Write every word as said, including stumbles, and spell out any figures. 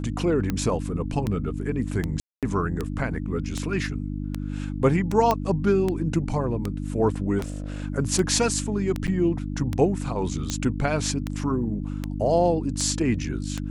declared himself an opponent of anything savoring of panic legislation, but he brought a bill into Parliament forthwith and successfully appealed to both houses to pass it through all its stages